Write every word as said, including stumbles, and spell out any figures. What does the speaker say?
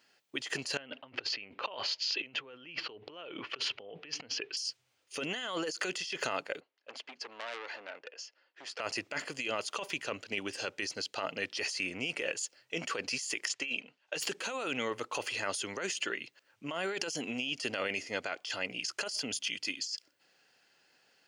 which can turn unforeseen costs into a lethal blow for small businesses. For now, let's go to Chicago and speak to Mayra Hernandez, who started Back of the Arts Coffee Company with her business partner Jesse Iniguez in twenty sixteen. As the co-owner of a coffee house and roastery, Mayra doesn't need to know anything about Chinese customs duties.